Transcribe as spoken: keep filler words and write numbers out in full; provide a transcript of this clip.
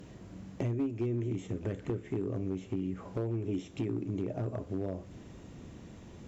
Every game is a battlefield on which he honed his skills in the art of war.